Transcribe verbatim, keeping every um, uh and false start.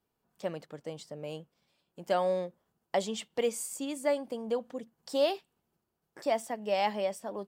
que é muito importante também. Então, a gente precisa entender o porquê que essa guerra e essa luta